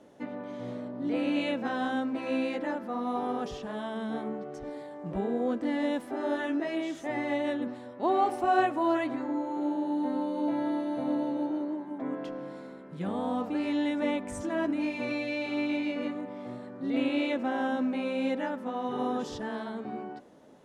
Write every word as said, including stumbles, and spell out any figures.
Leva mera varsamt, både för mig själv och för vår jord. Jag vill växla ner, leva mera varsamt.